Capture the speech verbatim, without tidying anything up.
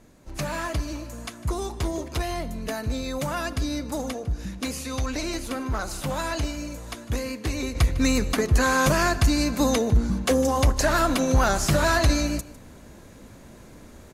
Tari kukupenda ni wajibu, nisiulizwe maswali. Baby nipe taratibu, uwa utamu asali.